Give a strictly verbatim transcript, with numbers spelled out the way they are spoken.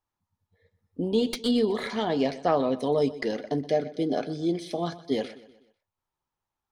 Nid yw rhai ardaloedd o Loegr yn derbyn yr un ffoadur.